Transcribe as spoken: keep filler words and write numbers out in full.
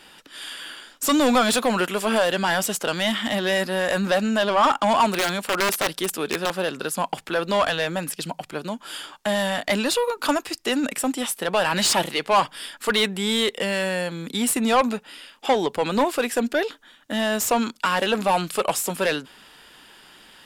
Så noen ganger så kommer du til å få høre meg og søstera mi, eller en venn, eller hva, og andre ganger får du sterke historier fra foreldre som har opplevd noe, eller mennesker som har opplevd noe. Eh, eller så kan jeg putte inn, ikke sant, gjester jeg bare er nysgjerrig på, fordi de eh, i sin jobb holder på med noe, for eksempel, eh, som er relevant for oss som foreldre.